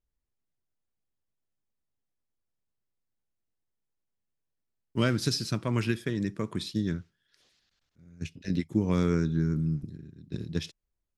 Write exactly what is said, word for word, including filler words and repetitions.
Ouais, mais ça c'est sympa. Moi je l'ai fait à une époque aussi. Euh, je donnais des cours euh, de- de- d'H T M L